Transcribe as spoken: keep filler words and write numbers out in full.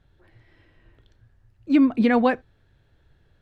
You, you know what?